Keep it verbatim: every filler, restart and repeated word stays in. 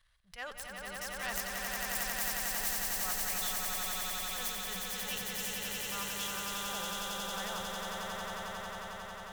Doubts and distress cooperation.